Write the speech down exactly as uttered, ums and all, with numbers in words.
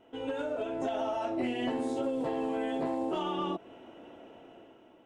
No dark and so